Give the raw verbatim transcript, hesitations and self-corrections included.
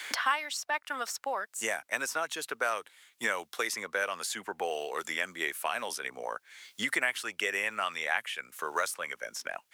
entire spectrum of sports. Yeah, and it's not just about, you know, placing a bet on the Super Bowl or the N B A Finals anymore. You can actually get in on the action for wrestling events now.